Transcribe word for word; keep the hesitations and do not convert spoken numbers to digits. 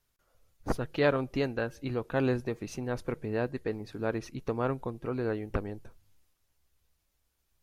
Saquearon tiendas y locales de oficinas propiedad de peninsulares y tomaron control del ayuntamiento.